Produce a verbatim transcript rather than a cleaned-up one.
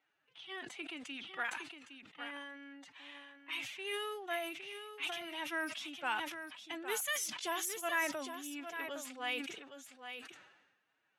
can't take a deep breath. Take a deep breath. And, and I feel like I, feel I can like never keep can up. Never keep and this is just what I believed it was like. It was like